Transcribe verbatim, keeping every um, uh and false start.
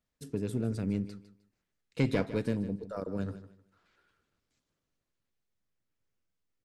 después de su lanzamiento, que ya puede tener un computador bueno.